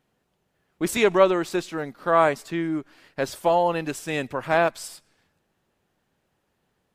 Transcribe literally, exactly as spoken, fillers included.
We see a brother or sister in Christ who has fallen into sin, perhaps